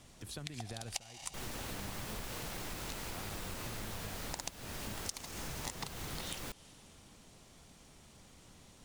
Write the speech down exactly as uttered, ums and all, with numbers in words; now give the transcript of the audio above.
If something is out of sight,